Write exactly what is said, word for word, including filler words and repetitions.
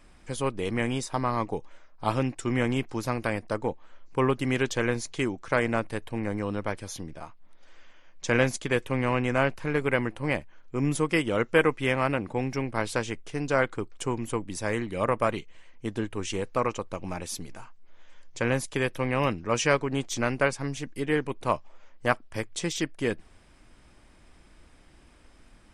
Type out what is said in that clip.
최소 네 명이 사망하고 구십이 명이 부상당했다고 볼로디미르 젤렌스키 우크라이나 대통령이 오늘 밝혔습니다. 젤렌스키 대통령은 이날 텔레그램을 통해 음속의 십 배로 비행하는 공중 발사식 킨잘 극초음속 미사일 여러 발이 이들 도시에 떨어졌다고 말했습니다. 젤렌스키 대통령은 러시아군이 지난달 삼십일일부터 약 백칠십 기의